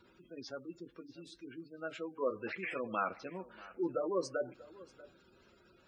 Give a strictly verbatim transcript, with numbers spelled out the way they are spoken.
события в политической жизни нашего города. Питеру Мартину удалось добиться